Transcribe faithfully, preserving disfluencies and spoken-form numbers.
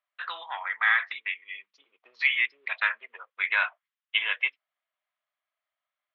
câu hỏi mà chị phải chị phải tư duy chứ làm sao em biết được. Bây giờ thì bây giờ tiếp